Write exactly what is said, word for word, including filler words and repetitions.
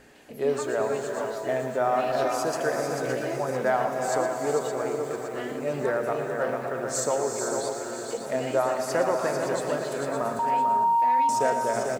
Israel. And uh, as Sister Amy had pointed out so beautifully in there about praying for the soldiers, and uh, several things just went through my mind. Said that